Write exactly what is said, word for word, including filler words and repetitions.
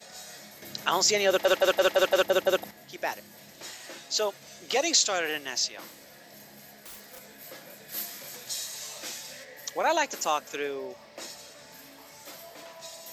I don't see any other, other, other, other, other, other, other, other. Keep at it. So, getting started in S E O. What I like to talk through